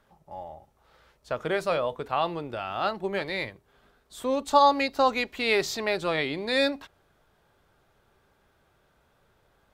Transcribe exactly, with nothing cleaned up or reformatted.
어. 자, 그래서요. 그 다음 문단 보면은 수천 미터 깊이의 심해저에 있는